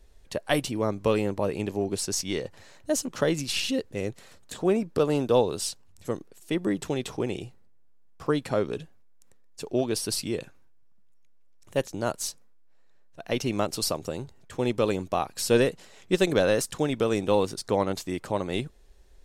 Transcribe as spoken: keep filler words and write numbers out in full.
to eighty-one billion dollars by the end of August this year. That's some crazy shit, man. twenty billion dollars from February twenty twenty, pre-COVID, to August this year. That's nuts. For eighteen months or something, twenty billion bucks. So that you think about that, that's twenty billion dollars that's gone into the economy